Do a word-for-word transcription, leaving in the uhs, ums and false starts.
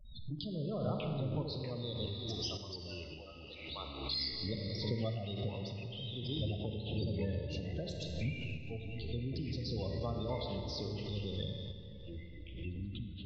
Det kan jag göra. Det är folk som jag lever i tillsammans med. Jag ska vara här i den här podden som heter Kärnfest. Och det är ju till sig så att varje avsnitt så är det